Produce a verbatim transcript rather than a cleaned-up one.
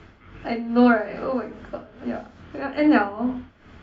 I know right oh my god ya ya end liao hor